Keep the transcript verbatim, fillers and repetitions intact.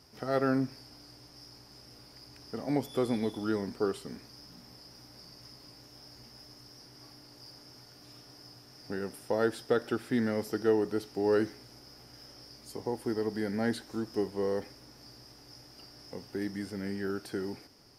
pattern. It almost doesn't look real in person. We have five Spectre females to go with this boy, so hopefully that'll be a nice group of uh, of babies in a year or two.